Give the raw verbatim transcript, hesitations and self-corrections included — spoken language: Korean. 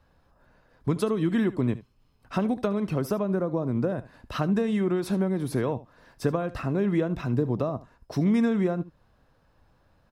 문자로 육일육구 님. 한국당은 결사 반대라고 하는데 반대 이유를 설명해 주세요. 제발 당을 위한 반대보다 국민을 위한